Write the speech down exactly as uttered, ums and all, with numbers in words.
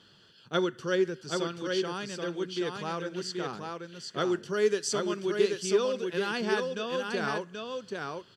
I would pray that the sun would shine and there wouldn't be a cloud in the sky. I would pray that someone would get healed, and I had no doubt